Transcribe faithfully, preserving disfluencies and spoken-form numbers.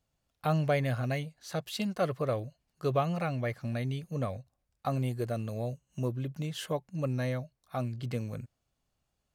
आं बायनो हानाय साबसिन तारफोराव गोबां रां बाहायखांनायनि उनाव आंनि गोदान न'आव मोब्लिबनि शक मोननायाव आं गिदोंमोन।